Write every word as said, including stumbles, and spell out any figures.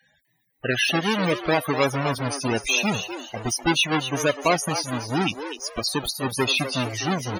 Расширение прав и возможностей общин обеспечивает безопасность людей, способствует защите их жизни